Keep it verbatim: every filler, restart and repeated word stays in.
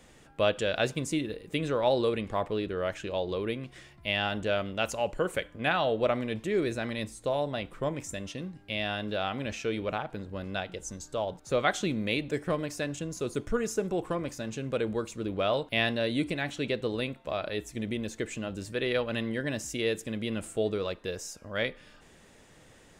But uh, as you can see, things are all loading properly. They're actually all loading, and um, that's all perfect. Now, what I'm going to do is I'm going to install my Chrome extension, and uh, I'm going to show you what happens when that gets installed. So I've actually made the Chrome extension. So it's a pretty simple Chrome extension, but it works really well. And uh, you can actually get the link. Uh, it's going to be in the description of this video, and then you're going to see it. It's going to be in a folder like this. All right.